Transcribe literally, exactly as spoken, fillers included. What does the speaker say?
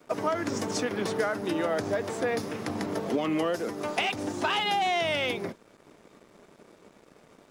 If I were just to describe New York, I'd say one word: exciting!